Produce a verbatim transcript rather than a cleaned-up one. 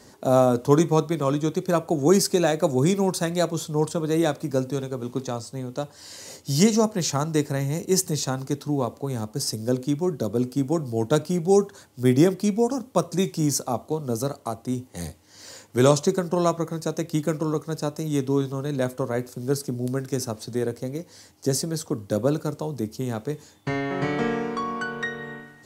थोड़ी बहुत भी नॉलेज होती है, फिर आपको वही स्किल आएगा, वही नोट्स आएंगे, आप उस नोट्स में बजाइए, आपकी गलती होने का बिल्कुल चांस नहीं होता। ये जो आप निशान देख रहे हैं, इस निशान के थ्रू आपको यहाँ पे सिंगल कीबोर्ड, डबल कीबोर्ड, मोटा कीबोर्ड, मीडियम कीबोर्ड और पतली कीज आपको नज़र आती हैं। वेलोसिटी कंट्रोल आप रखना चाहते हैं, की कंट्रोल रखना चाहते हैं, ये दो इन्होंने लेफ्ट और राइट फिंगर्स की मूवमेंट के हिसाब से दे रखेंगे। जैसे मैं इसको डबल करता हूँ, देखिए यहाँ पे